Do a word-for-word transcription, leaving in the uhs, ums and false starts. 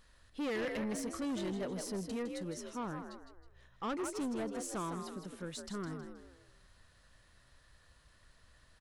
Here, in the seclusion that was so dear to his heart, Augustine read the Psalms for the first time.